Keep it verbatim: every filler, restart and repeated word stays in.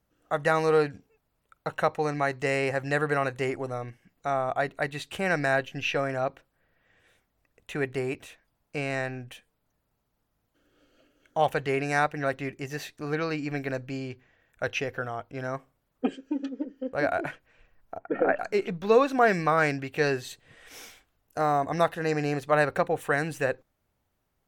I've downloaded a couple in my day, have never been on a date with them. Uh, I, I just can't imagine showing up to a date and off a dating app and you're like, dude, is this literally even going to be a chick or not, you know? Like, I, I, I, it blows my mind because um, I'm not going to name any names, but I have a couple friends that